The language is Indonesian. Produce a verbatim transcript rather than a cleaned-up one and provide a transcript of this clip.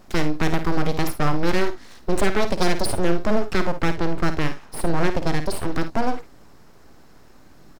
dan pada komoditas bawang merah mencapai tiga ratus enam puluh kabupaten kota, semula tiga ratus empat puluh